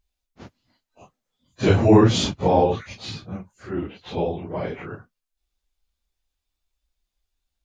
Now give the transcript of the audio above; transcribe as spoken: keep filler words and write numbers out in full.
The horse balked and threw the tall rider.